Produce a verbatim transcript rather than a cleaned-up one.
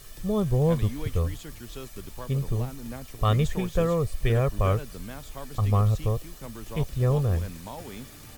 মই বৰ দুঃখিত, কিন্তু পানী ফিল্টাৰৰ স্পেয়াৰ পাৰ্ট আমাৰ হাতত এতিয়াও নাই।